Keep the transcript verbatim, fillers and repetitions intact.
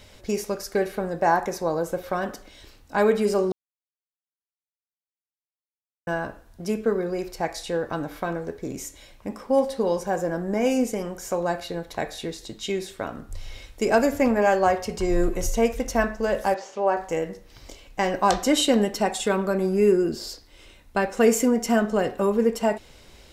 Piece looks good from the back as well as the front. I would use a, a deeper relief texture on the front of the piece. And Cool Tools has an amazing selection of textures to choose from. The other thing that I like to do is take the template I've selected and audition the texture I'm going to use by placing the template over the text.